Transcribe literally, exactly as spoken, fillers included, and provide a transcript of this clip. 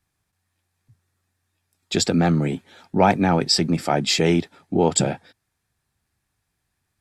Just a memory. Right now it signified shade, water.